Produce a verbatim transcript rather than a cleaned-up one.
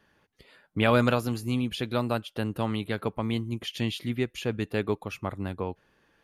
"Miałem razem z nimi przeglądać ten tomik jako pamiętnik szczęśliwie przebytego koszmarnego okresu."